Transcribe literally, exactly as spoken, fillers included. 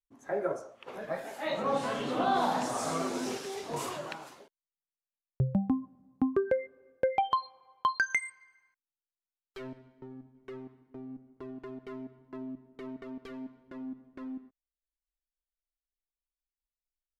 サインどうぞ。はい。はい